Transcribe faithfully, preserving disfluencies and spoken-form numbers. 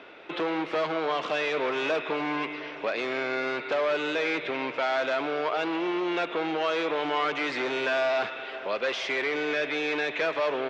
فهو خير لكم وإن توليتم فاعلموا أنكم غير معجز الله وبشر الذين كفروا